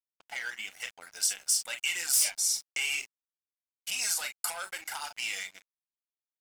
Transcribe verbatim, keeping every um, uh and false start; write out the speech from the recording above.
parody of Hitler this is. Like, it is yes. a... He is, like, carbon copying